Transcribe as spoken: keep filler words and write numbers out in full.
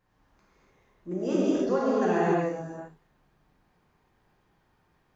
Мне никто не нравится.